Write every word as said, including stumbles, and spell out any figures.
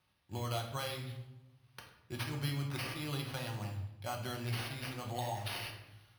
Lord, I pray that you'll be with the Seeley family, God, during this season of loss.